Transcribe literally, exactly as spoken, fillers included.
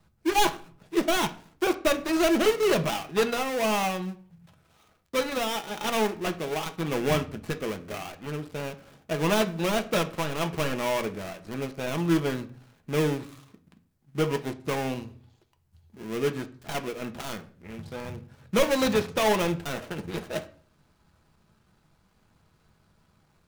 Yeah, yeah. There's some things I'm happy about, you know. Um, but, you know, I, I don't like to lock into one particular God, you know what I'm saying? Like, when I when I start praying, I'm praying all the gods, you know what I'm saying? I'm leaving no biblical stone, religious tablet unturned, you know what I'm saying? No religious stone unturned.